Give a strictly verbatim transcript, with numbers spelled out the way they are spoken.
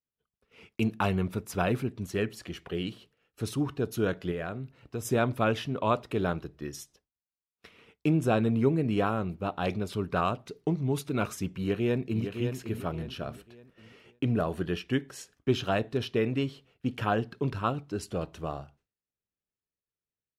In einem verzweifelten Selbstgespräch versucht er zu erklären, dass er am falschen Ort gelandet ist. In seinen jungen Jahren war Aigner Soldat und musste nach Sibirien in die Kriegsgefangenschaft. Im Laufe des Stücks beschreibt er ständig, wie kalt und hart es dort war.